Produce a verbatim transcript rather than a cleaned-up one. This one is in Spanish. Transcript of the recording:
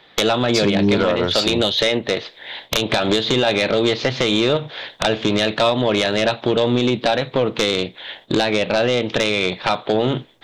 que la mayoría sí, que mueren son sí. inocentes. En cambio, si la guerra hubiese seguido, al fin y al cabo morían eran puros militares, porque la guerra de entre Japón